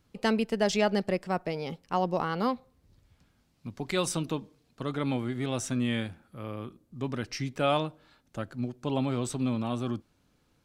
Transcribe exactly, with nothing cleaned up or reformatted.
Tam by teda žiadne prekvapenie, alebo áno? No pokiaľ som to programové vyhlásenie e, dobre čítal, tak podľa môjho osobného názoru